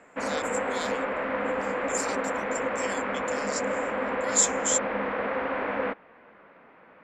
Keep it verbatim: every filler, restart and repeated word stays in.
halfway. It's hard to be compared because aggressors